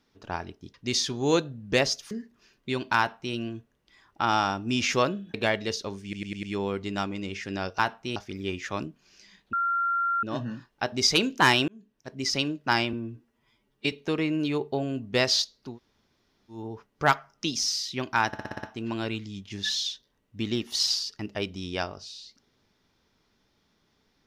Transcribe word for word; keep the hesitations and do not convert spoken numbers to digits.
neutrality. This would best yung ating uh, mission regardless of your denominational ating affiliation. No? Mm-hmm. At the same time, at the same time, ito rin yung best to, to practice yung ating mga religious beliefs and ideals.